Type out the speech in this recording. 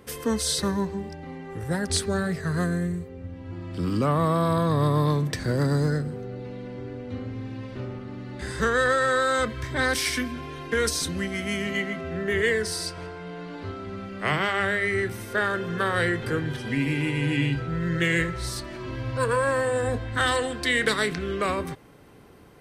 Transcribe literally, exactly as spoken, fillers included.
for song. That's why I loved her. Her passion, her sweetness, I found my completeness. Oh, how did I love